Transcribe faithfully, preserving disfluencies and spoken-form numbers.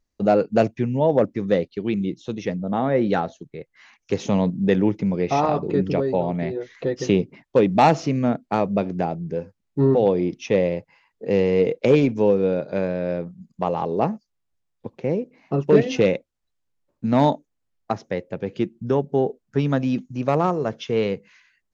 dal, dal più nuovo al più vecchio, quindi sto dicendo Naoya e Yasuke, che sono dell'ultimo che è Ah, Shadow ok, in tu vai. No, Giappone, ok, ok. sì, poi Basim a Baghdad, Mm, poi c'è eh, Eivor eh, Valhalla, ok? Al Poi tre? c'è, no, aspetta, perché dopo, prima di, di Valhalla c'è